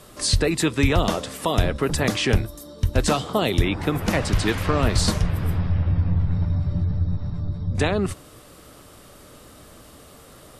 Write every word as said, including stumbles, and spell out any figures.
State-of-the-art fire protection at a highly competitive price. Dan